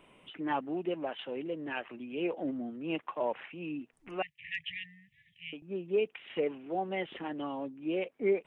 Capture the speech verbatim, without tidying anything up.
نبود وسایل نقلیه عمومی کافی و یک سوم صنایع